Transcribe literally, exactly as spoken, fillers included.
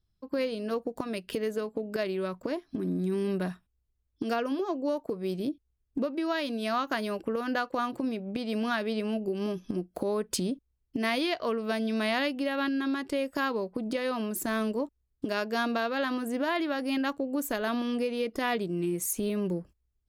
okwerinda okukomekkereza okuggalirwa kwe mu nnyumba. Nga lumu ogwokubiri, Bobi Wine yawakanya okulonda kwa nkumi bbiri mu abiri mu gumu mu kkooti, naye oluvannyuma yalagira bannamateeka abo okuggyayo omusango ng'agamba abalamuzi baali bagenda kugusala mu ngeri etaali nneesimbu.